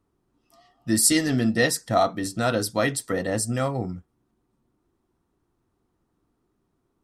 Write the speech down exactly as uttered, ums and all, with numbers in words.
The Cinnamon desktop is not as widespread as GNOME.